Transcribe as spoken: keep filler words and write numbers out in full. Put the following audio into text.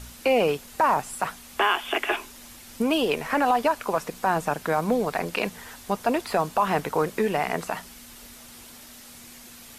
Ei, päässä. Päässäkö? Niin, hänellä on jatkuvasti päänsärkyä muutenkin, mutta nyt se on pahempi kuin yleensä.